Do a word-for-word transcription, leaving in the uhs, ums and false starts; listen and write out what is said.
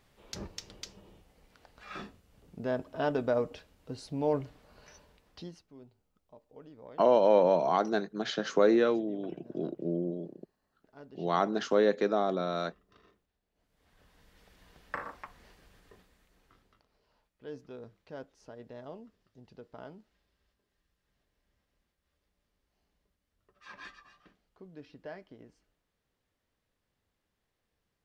Then add about a small teaspoon of olive oil. اه اه اه قعدنا نتمشى شوية و... و... و... Add a وقعدنا شوية كده على Place the cut side down into the pan. Cook the shiitakes